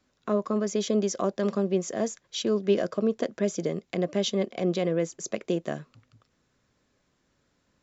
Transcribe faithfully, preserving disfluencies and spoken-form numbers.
our conversation this autumn convinced us she will be A committed president and A passionate and generous spectator